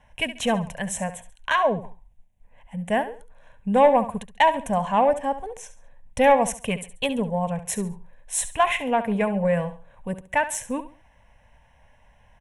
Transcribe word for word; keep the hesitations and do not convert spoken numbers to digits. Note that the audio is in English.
Kit jumped and said, "Ow!" And then, no one could ever tell how it happened, there was Kit in the water too, splashing like a young whale, with Kat's hook